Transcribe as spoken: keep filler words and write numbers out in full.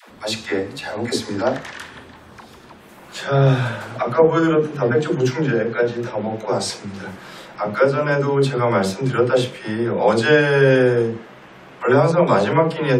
맛있게 잘 먹겠습니다. 자, 아까 보여드렸던 단백질 보충제까지 다 먹고 왔습니다. 아까 전에도 제가 말씀드렸다시피 어제 원래 항상 마지막 끼니에